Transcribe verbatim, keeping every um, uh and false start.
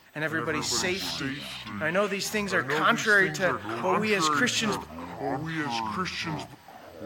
and everybody's safety. I know these things are contrary to what we as Christians, what we as Christians